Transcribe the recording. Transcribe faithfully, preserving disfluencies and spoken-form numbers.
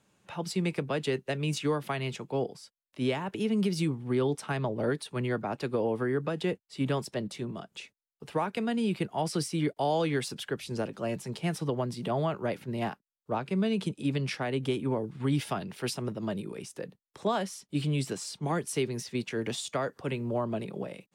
helps you make a budget that meets your financial goals. The app even gives you real-time alerts when you're about to go over your budget so you don't spend too much. With Rocket Money, you can also see all your subscriptions at a glance and cancel the ones you don't want right from the app. Rocket Money can even try to get you a refund for some of the money wasted. Plus, you can use the Smart Savings feature to start putting more money away.